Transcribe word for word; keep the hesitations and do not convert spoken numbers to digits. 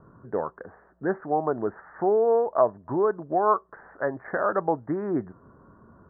Dorcas. This woman was full of good works and charitable deeds.